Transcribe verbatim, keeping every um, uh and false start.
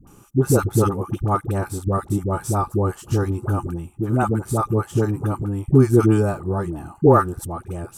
This episode of Wookie Podcast is brought to you by Southwest Trading Company. If you've not been to Southwest Trading Company, please go do that right now. Or after this podcast.